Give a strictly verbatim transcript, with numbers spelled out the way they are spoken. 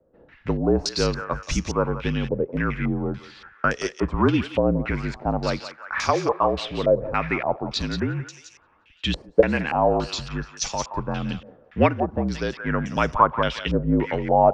the list of, of people that have been able to interview. Uh, it, it's really fun because it's kind of like, how else would I have the opportunity to spend an hour to just talk to them? And one of the things that, you know, my podcast interview a lot